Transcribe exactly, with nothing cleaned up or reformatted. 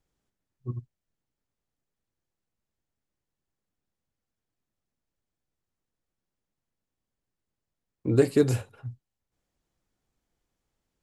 ليه كده؟